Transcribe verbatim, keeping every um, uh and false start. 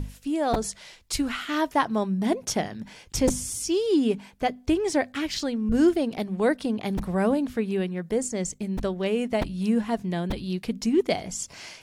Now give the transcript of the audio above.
feels to have that momentum, to see that things are actually moving and working and growing for you in your business in the way that you have known that you could do this.